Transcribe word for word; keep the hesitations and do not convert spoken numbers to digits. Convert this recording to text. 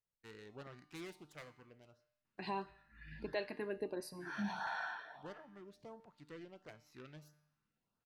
Eh, bueno, que yo he escuchado por lo menos. Ajá. ¿Qué tal? ¿Qué tema te parece? Bueno, me gusta un poquito, hay una canción,